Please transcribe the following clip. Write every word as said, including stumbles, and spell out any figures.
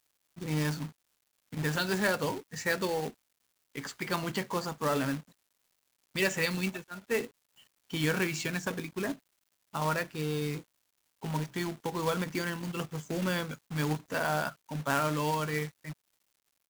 Y eso. Interesante ese dato. Ese dato explica muchas cosas probablemente. Mira, sería muy interesante que yo revisione esa película. Ahora que como que estoy un poco igual metido en el mundo de los perfumes. Me, me gusta comparar olores.